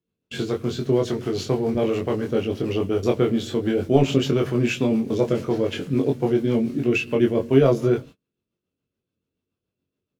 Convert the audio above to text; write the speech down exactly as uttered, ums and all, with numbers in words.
Z taką sytuacją kryzysową należy pamiętać o tym, żeby zapewnić sobie łączność telefoniczną, zatankować odpowiednią ilość paliwa pojazdy.